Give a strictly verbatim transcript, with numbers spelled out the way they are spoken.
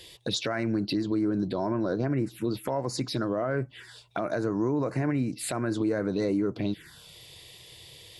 Australian winters were you in the Diamond League? How many, was it five or six in a row uh, as a rule? Like how many summers were you over there, European?